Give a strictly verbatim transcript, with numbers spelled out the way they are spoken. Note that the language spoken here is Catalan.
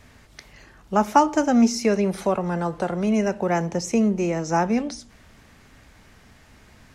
La falta d'emissió d'informe en el termini de quaranta-cinc dies hàbils